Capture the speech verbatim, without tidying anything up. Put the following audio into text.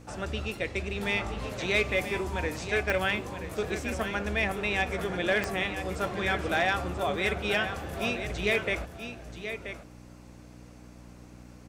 बासमती की कैटेगरी में GI tag के रूप में रजिस्टर करवाएं। तो इसी संबंध में हमने यहाँ के जो मिलर्स हैं उन सबको यहाँ बुलाया, उनको अवेयर किया कि जीआई टैग की जीआई टैग